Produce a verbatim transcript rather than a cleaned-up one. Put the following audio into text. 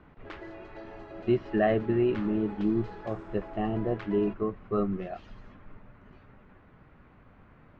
This library made use of the standard Lego firmware.